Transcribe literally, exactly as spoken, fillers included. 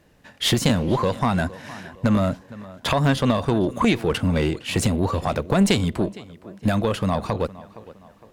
实现无核化呢？那么朝韩首脑会晤会否成为实现无核化的关键一步？两国首脑跨过